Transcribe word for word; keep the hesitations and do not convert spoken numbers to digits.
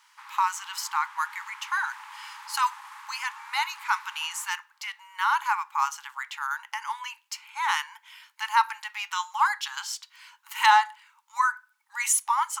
positive stock market return. So we had many companies that did not have a positive return, and only ten that happened to be the largest that were responsible